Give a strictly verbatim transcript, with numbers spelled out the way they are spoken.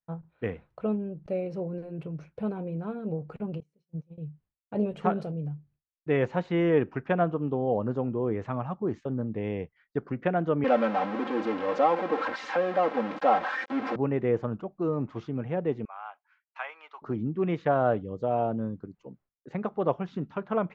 네. 그런 데에서 오는 좀 불편함이나 뭐 그런 게 있으신지 아니면 좋은 사, 점이나. 네, 사실 불편한 점도 어느 정도 예상을 하고 있었는데, 이제 불편한 점이라면 아무래도 이제 여자하고도 같이 살다 보니까 이 부분에 대해서는 조금 조심을 해야 되지만, 다행히도 그 인도네시아 여자는 그좀 생각보다 훨씬 털털한